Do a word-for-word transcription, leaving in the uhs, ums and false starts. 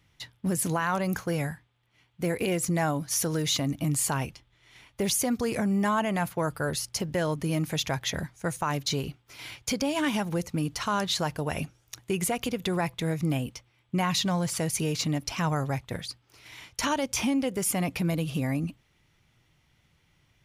was loud and clear. There is no solution in sight. There simply are not enough workers to build the infrastructure for five G. Today I have with me Todd Schleckaway, the Executive Director of NATE, National Association of Tower Erectors. Todd attended the Senate committee hearing